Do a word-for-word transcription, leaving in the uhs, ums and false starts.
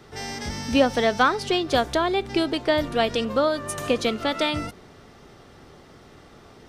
We offer a vast range of toilet, cubicle, writing boards, kitchen fittings,